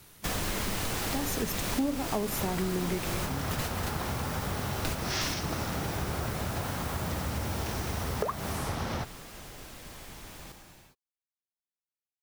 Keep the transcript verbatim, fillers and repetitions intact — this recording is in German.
Das ist pure Aussagenlogik.